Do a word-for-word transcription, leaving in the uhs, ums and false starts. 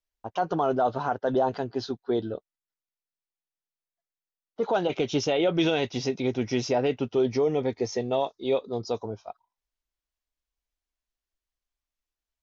Ma tanto mi hanno dato carta bianca anche su quello. Te quando è che ci sei? Io ho bisogno che, ci se- che tu ci sia te tutto il giorno perché se no io non so come fa.